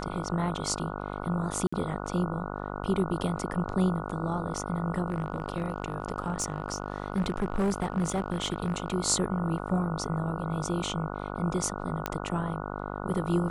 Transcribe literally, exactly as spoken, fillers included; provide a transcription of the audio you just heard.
to His Majesty, and while seated at table, Peter began to complain of the lawless and ungovernable character of the Cossacks, and to propose that Mazeppa should introduce certain reforms in the organization and discipline of the tribe, with a view of